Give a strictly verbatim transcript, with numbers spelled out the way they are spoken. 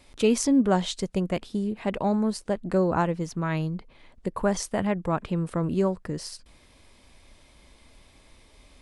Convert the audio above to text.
Jason blushed to think that he had almost let go out of his mind the quest that had brought him from Iolcus.